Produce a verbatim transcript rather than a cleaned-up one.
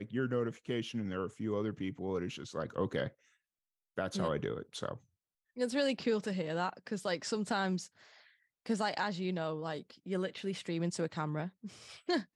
your notification, and there are a few other people, and it's just like, okay, that's yeah. how I do it. So it's really cool to hear that, because like sometimes, because like as you know, like you're literally streaming to a camera